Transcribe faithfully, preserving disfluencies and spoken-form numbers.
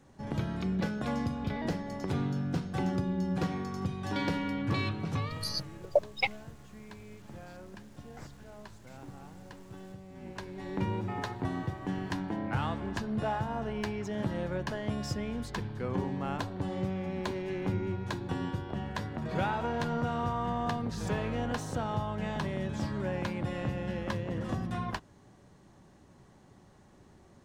Mountains and valleys and everything seems to go my way. Driving along, singing a song, and it's raining.